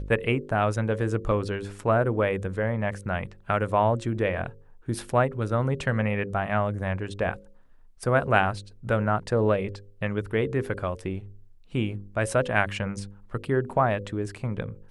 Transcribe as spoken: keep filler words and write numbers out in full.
that eight thousand of his opposers fled away the very next night out of all Judea, whose flight was only terminated by Alexander's death. So at last, though not till late, and with great difficulty, he, by such actions, procured quiet to his kingdom,